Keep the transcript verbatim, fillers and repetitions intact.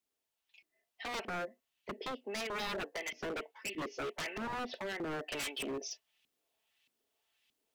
However, the peak may well have been ascended previously by Mars or American engines.